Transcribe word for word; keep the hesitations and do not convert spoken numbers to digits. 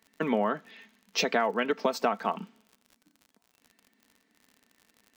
more, check out render plus dot com.